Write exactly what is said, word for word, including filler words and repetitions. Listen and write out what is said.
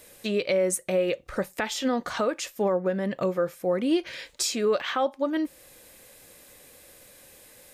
She is a professional coach for women over forty to help women